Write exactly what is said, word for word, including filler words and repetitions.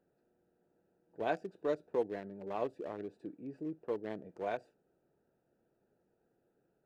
Glass Express programming allows the artist to easily program a glass